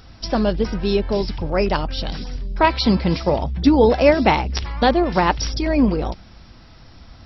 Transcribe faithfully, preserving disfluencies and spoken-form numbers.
Some of this vehicle's great options: traction control, dual airbags, leather-wrapped steering wheel,